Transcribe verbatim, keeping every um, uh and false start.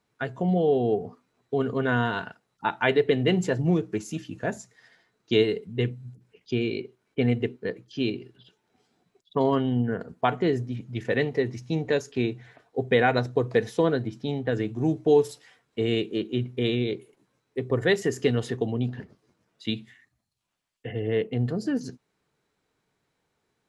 hay como un, una, hay dependencias muy específicas que, de, que, que, que son partes di, diferentes, distintas, que operadas por personas distintas y grupos, eh, eh, eh, eh, por veces que no se comunican, ¿sí? Eh, entonces,